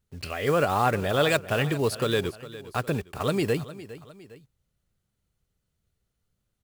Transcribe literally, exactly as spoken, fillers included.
Driver ఆరు నెలలుగా తలంటి పోసుకోలేదు. అతని తల మీద